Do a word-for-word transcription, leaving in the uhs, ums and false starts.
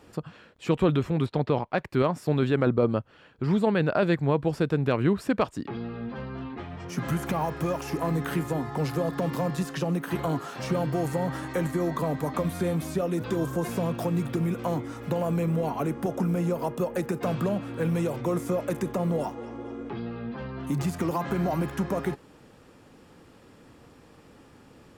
sur toile de fond de Stentor Acte un, son neuvième album. Je vous emmène avec moi pour cette interview, c'est parti. Je suis plus qu'un rappeur, je suis un écrivain. Quand je veux entendre un disque, j'en écris un. Je suis un bovin, élevé au grain. Pas comme C M C à l'été au Fossin, Chronique deux mille un. Dans la mémoire, à l'époque où le meilleur rappeur était un blanc et le meilleur golfeur était un noir. Ils disent que le rap est mort mais que Tupac est...